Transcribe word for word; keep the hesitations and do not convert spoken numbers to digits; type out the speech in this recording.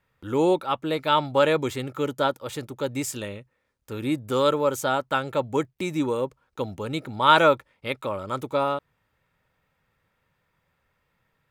लोक आपलें काम बरे भशेन करतात अशें तुका दिसलें, तरी दर वर्सा तांकां बडटी दिवप कंपनीक मारक हें कळना तुका?